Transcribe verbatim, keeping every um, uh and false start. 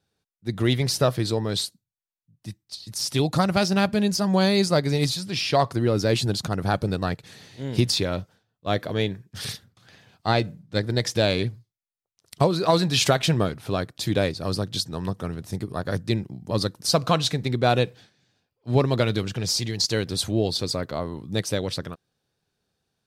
the grieving stuff is almost, it, it still kind of hasn't happened in some ways. Like, it's just the shock, the realization that it's kind of happened that like mm. hits you. Like, I mean, I like the next day, I was I was in distraction mode for like two days. I was like, just I'm not going to even think of like I didn't. I was like, subconscious can think about it. What am I going to do? I'm just going to sit here and stare at this wall. So it's like, I, next day I watched like an